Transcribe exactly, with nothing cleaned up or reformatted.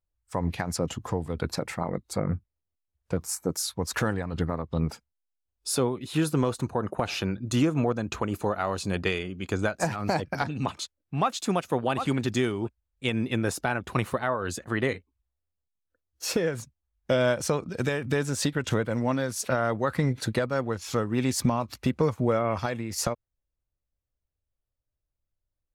from cancer to COVID, et cetera. But uh, that's that's what's currently under development. So here's the most important question. Do you have more than twenty-four hours in a day? Because that sounds like much, much too much for one what? human to do in, in the span of twenty-four hours every day. Cheers. Uh, so there, there's a secret to it. And one is uh, working together with uh, really smart people who are highly self